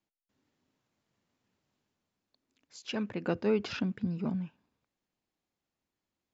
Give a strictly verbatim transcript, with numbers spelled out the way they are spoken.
с чем приготовить шампиньоны